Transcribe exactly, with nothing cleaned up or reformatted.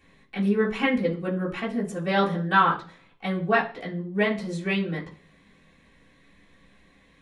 And he repented when repentance availed him not, and wept and rent his raiment.